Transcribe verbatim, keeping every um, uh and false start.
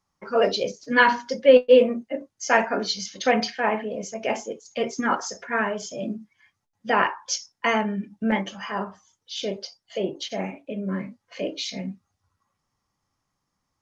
psychologist, and after being a psychologist for twenty-five years, I guess it's it's not surprising that um, mental health should feature in my fiction.